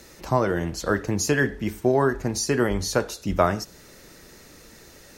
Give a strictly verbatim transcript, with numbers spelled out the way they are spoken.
Tolerance are considered before considering such device.